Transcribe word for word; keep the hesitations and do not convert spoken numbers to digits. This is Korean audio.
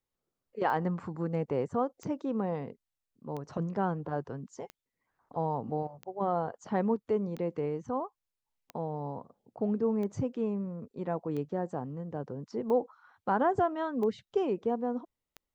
아는 부분에 대해서 책임을 뭐 전가한다든지 어 뭐 뭐가 잘못된 일에 대해서 어 공동의 책임이라고 얘기하지 않는다든지 뭐 말하자면 뭐 쉽게 얘기하면